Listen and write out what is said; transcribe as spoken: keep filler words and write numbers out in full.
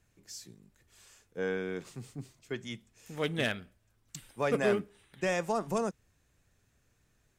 Szünk. Úgyhogy itt... Vagy nem. Vagy nem. De van, van